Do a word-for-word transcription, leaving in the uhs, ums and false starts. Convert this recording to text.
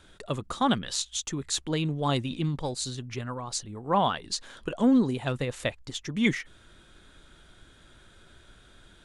of economists to explain why the impulses of generosity arise, but only how they affect distribution.